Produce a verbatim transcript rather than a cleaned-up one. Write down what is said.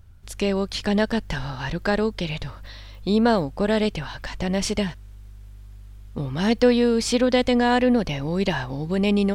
つけを聞かなかったは悪かろうけれど、今怒られては形なしだ。お前という後ろ盾があるのでおいら大船に乗